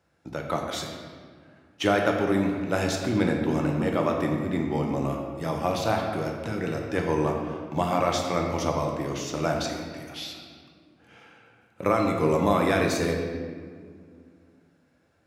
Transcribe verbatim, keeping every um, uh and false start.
kaksi. Jaitapurin lähes kymmenentuhannen megawatin ydinvoimala jauhaa sähköä täydellä teholla Maharashtra'n osavaltiossa Länsi-Intiassa. Rannikolla maa järisee